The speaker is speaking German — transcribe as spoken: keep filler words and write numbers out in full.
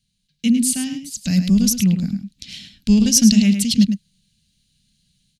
Insights bei Boris Gloger. Boris unterhält sich mit